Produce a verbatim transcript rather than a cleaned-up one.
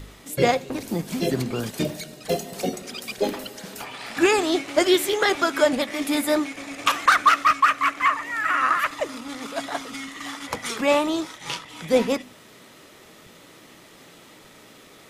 Is that hypnotism book? Granny, have you seen my book on hypnotism? Granny, the hip...